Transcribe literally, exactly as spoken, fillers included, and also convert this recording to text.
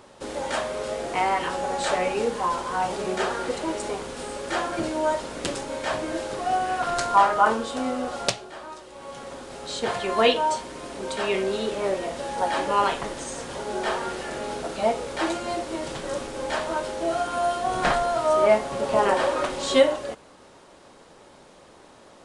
And I'm going to show you how I do the twin stance. Hard on your shoes. Shift your weight into your knee area, like you're going like this. Okay? So yeah, you kind of shift